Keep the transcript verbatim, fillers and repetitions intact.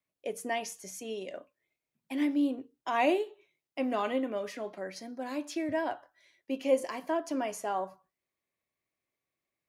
it's nice to see you. And I mean, I am not an emotional person, but I teared up because I thought to myself,